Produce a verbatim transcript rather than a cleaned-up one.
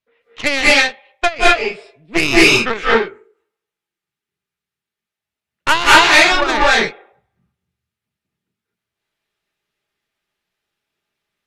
can't face the truth. I am the way.